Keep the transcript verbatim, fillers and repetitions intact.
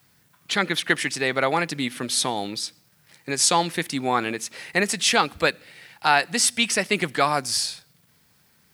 chunk of scripture today, but I want it to be from Psalms. And it's Psalm fifty-one, and it's and it's a chunk, but uh, this speaks, I think, of God's